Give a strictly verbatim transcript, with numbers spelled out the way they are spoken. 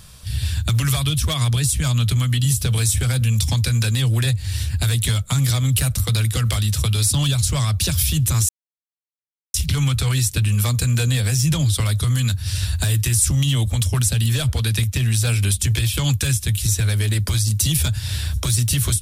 Boulevard de Thouars à Bressuire, un automobiliste bressuirais d'une trentaine d'années roulait avec un virgule quatre grammes d'alcool par litre de sang. Hier soir à Pierrefitte, un cyclomotoriste d'une vingtaine d'années résidant sur la commune a été soumis au contrôle salivaire pour détecter l'usage de stupéfiants, test qui s'est révélé positif. Positif au